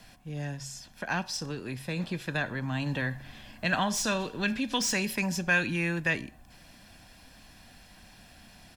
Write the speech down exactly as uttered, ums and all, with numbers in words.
Yes, for, absolutely. Thank you for that reminder. And also, when people say things about you that